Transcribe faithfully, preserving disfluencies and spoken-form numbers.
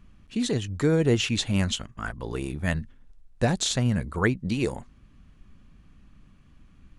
She's as good as she's handsome, I believe, and that's saying a great deal.